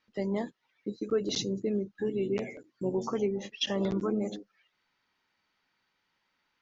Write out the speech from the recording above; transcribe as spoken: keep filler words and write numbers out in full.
ifatanya n'Ikigo gishinzwe imiturire mu gukora ibishushanyo mbonera